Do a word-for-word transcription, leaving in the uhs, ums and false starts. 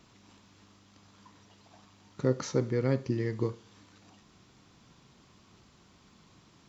как собирать лего